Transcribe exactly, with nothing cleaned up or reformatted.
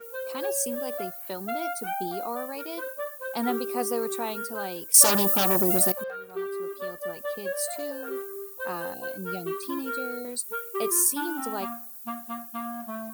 kind of seemed like they filmed it to be R-rated, and then because they were trying to, like, Sony probably was like, we want it to appeal to, like, kids too, uh, and young teenagers, it seemed like